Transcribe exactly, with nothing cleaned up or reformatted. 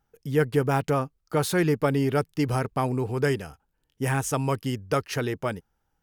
यज्ञबाट कसैले पनि रत्तीभर पाउनु हुँदैन, यहाँसम्म कि दक्षले पनि।